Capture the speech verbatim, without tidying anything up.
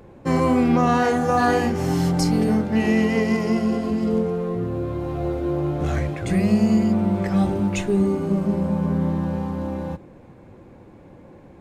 My life to be my dream come true.